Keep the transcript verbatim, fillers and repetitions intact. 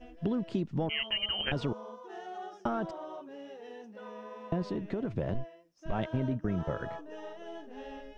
Blue keep as a not as it could have been by Andy Greenberg.